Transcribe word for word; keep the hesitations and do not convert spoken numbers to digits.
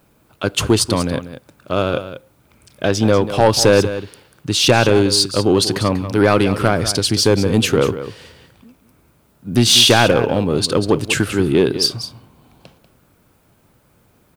a twist on it. Uh, as you know, Paul said, the shadows of what was to come, the reality in Christ, as we said in the intro. This shadow, almost, of what the truth really is.